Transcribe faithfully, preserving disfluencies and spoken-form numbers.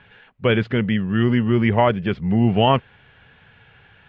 but it's going to be really, really hard to just move on.